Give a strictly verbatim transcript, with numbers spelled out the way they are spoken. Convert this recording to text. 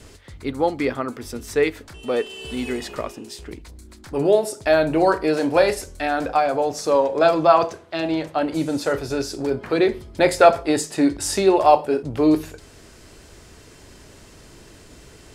It won't be one hundred percent safe, but neither is crossing the street. The walls and door is in place, and I have also leveled out any uneven surfaces with putty. Next up is to seal up the booth